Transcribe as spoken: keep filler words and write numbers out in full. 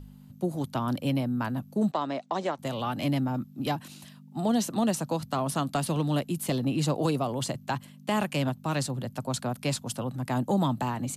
puhutaan enemmän, kumpaa me ajatellaan enemmän ja monessa, monessa kohtaa on saanut, tai se on ollut mulle itselleni iso oivallus, että tärkeimmät parisuhdetta koskevat keskustelut mä käyn oman pääni